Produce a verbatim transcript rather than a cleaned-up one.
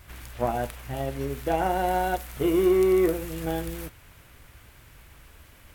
What have you got here, man?